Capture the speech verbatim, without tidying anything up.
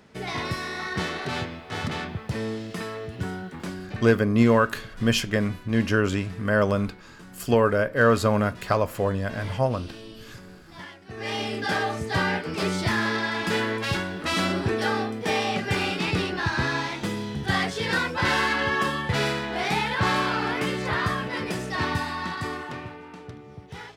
Live in New York, Michigan, New Jersey, Maryland, Florida, Arizona, California, and Holland.